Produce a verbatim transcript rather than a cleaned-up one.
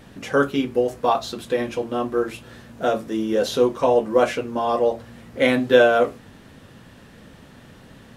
Turkey both bought substantial numbers of the uh, so-called Russian model, and uh,